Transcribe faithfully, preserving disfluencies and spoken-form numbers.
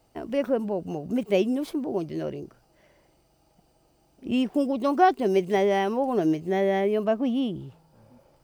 Vejo mo mo medinho se bonde noringo. I kungu tongato medina mogono medina yomba kui.